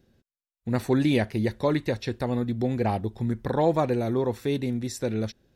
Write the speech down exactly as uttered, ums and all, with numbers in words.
Una follia che gli accoliti accettavano di buon grado come prova della loro fede in vista della